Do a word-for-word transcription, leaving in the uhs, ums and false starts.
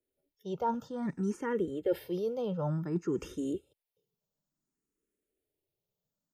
以当天弥撒礼仪的福音内容为主题。